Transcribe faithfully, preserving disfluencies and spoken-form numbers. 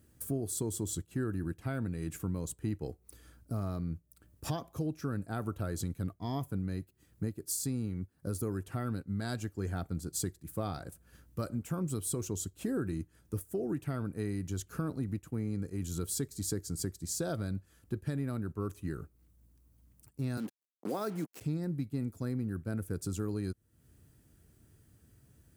full Social Security retirement age for most people. Um, pop culture and advertising can often make make it seem as though retirement magically happens at sixty-five. But in terms of Social Security, the full retirement age is currently between the ages of sixty-six and sixty-seven, depending on your birth year. And while you can begin claiming your benefits as early as